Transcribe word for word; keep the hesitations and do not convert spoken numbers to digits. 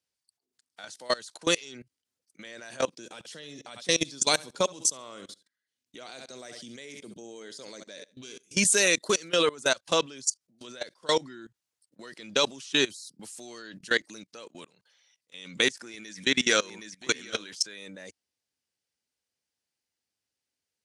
as far as Quentin, man, I helped it. I trained. I changed his life a couple times. Y'all acting like he made the boy or something like that. But he said Quentin Miller was at Publix, was at Kroger, working double shifts before Drake linked up with him. And basically in this video, in this video, Quentin Miller saying that